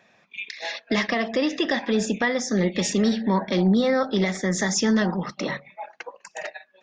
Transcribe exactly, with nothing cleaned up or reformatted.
Las características principales son el pesimismo, el miedo y la sensación de angustia.